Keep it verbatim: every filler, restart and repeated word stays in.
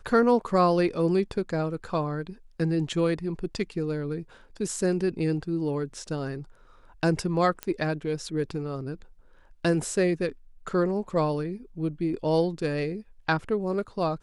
Colonel Crawley only took out a card, and enjoyed him particularly to send it in to Lord Steyne, and to mark the address written on it, and say that Colonel Crawley would be all day, after one o'clock,